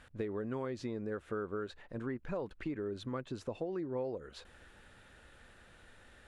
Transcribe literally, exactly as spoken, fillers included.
They were noisy in their fervors, and repelled Peter as much as the holy rollers.